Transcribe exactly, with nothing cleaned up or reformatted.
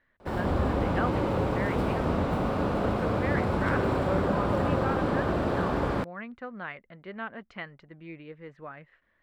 Morning till night, and did not attend to the beauty of his wife.